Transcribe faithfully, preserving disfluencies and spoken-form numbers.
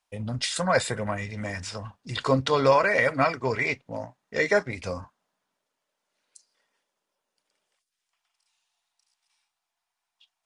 E non ci sono esseri umani di mezzo. Il controllore è un algoritmo. Hai capito?